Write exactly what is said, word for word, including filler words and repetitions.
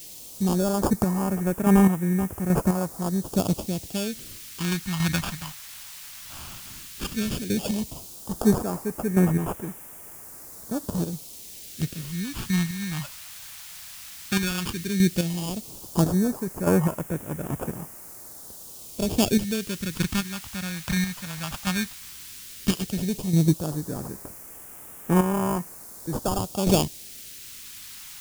Naliala si pohár z vetraného vína, ktoré stále v chladničke aj sviatkej a lúpla ho do seba. Stiešili šot a prišla si čudné zisty. Toto je, je to hnusné víno. Naliala si druhý pohár a dnes si celý ho opäť obrátila. Prešla izbejte pre trpadla, ktoré ju prinútila zastaviť a ako zvykle nevytáži vyjadriť. Á, ty stará koza.